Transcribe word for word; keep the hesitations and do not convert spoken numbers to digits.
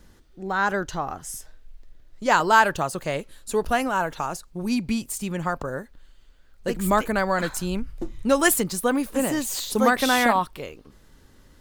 ladder toss. Yeah, ladder toss. Okay. So we're playing ladder toss. We beat Stephen Harper. Like, like Mark st- and I were on a team. No, listen, just let me finish. This is so like Mark and I shocking. Are,